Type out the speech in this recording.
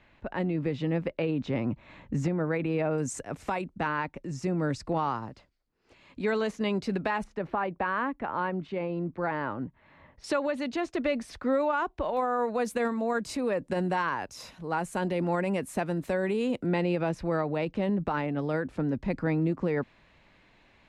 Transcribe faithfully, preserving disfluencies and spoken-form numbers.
A new vision of aging. Zoomer Radio's Fight Back Zoomer Squad. You're listening to the best of Fight Back. I'm Jane Brown. So was it just a big screw up, or was there more to it than that? Last Sunday morning at seven thirty, many of us were awakened by an alert from the Pickering Nuclear